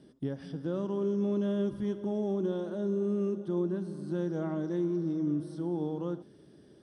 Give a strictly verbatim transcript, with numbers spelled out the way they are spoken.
يحذر المنافقون أن تنزل عليهم سورة